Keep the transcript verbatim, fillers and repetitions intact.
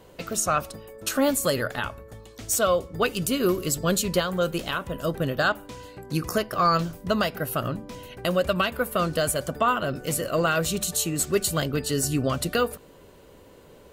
Microsoft Translator app. So what you do is once you download the app and open it up, you click on the microphone, and what the microphone does at the bottom is it allows you to choose which languages you want to go for.